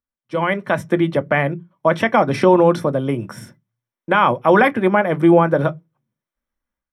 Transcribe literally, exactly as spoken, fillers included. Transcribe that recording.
join Custody Japan, or check out the show notes for the links. Now, I would like to remind everyone that